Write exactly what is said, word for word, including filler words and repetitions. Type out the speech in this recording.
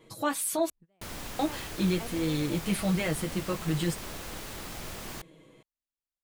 trois cents ans, il était, était fondé à cette époque le dieu